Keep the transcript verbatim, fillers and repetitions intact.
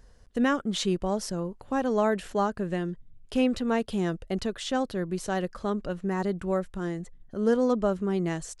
The mountain sheep also, quite a large flock of them, came to my camp and took shelter beside a clump of matted dwarf pines a little above my nest.